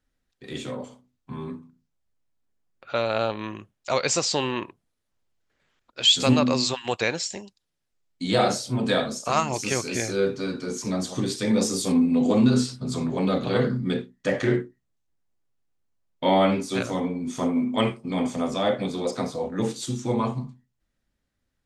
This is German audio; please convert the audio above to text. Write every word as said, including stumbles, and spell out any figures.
Ich auch. Hm. Ähm, aber ist das so ein Das ist Standard, also so ein, ein modernes Ding? ja, es ist ein modernes Ding. Ah, Es okay, ist, ist, okay. äh, d- das ist ein ganz cooles Ding. Das ist so ein rundes, so ein runder Aha. Grill mit Deckel. Und so Ja. von, von unten und von der Seite und sowas kannst du auch Luftzufuhr machen.